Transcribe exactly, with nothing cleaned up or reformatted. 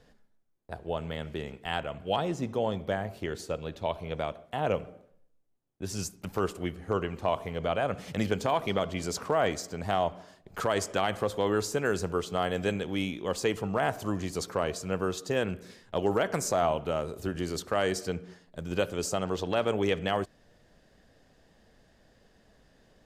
That one man being Adam. Why is he going back here suddenly talking about Adam? This is the first we've heard him talking about Adam. And he's been talking about Jesus Christ and how Christ died for us while we were sinners in verse nine, and then we are saved from wrath through Jesus Christ. And in verse ten, uh, we're reconciled uh, through Jesus Christ and, and the death of his Son. In verse eleven, we have now